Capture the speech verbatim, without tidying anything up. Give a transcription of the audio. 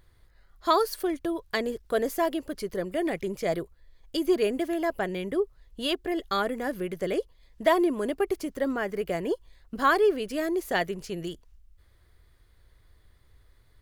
House full to అనే కొనసాగింపు చిత్రంలో నటించారు, ఇది రెండువేల పన్నెండు ఏప్రిల్ ఆరున విడుదలై దాని మునుపటి చిత్రం మాదిరిగానే భారీ విజయాన్ని సాధించింది.